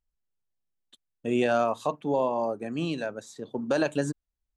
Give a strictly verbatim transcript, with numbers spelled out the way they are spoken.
هي خطوة جميلة، بس خد بالك لازم